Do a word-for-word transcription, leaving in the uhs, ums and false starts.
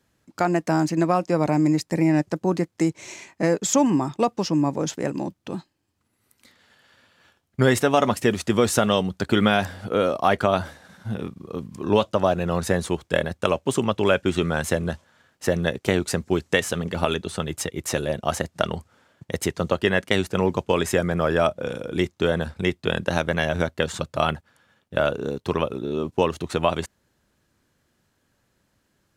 kannetaan sinne valtiovarainministeriön, että budjettisumma, loppusumma voisi vielä muuttua? No ei sitä varmaksi tietysti voi sanoa, mutta kyllä mä ö, aika luottavainen on sen suhteen, että loppusumma tulee pysymään sen, sen kehyksen puitteissa, minkä hallitus on itse itselleen asettanut. Sitten on toki näitä kehysten ulkopuolisia menoja liittyen, liittyen tähän Venäjän hyökkäyssotaan ja turva, puolustuksen vahvistamiseen.